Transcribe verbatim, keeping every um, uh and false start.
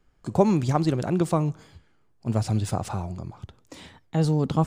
gekommen? Wie haben Sie damit angefangen und was haben Sie für Erfahrungen gemacht? Also darauf